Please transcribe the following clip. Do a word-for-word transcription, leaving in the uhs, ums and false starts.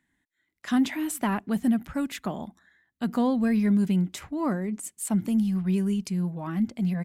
Contrast that with an approach goal, a goal where you're moving towards something you really do want and you're